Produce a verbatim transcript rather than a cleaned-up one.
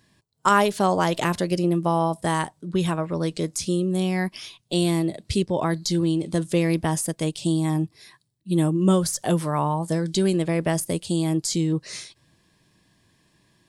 I felt like after getting involved that we have a really good team there and people are doing the very best that they can, you know, most overall. They're doing the very best they can to